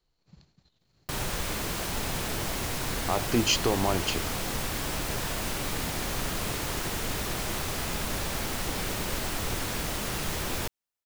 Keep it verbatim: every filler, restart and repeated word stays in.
А ты что, мальчик?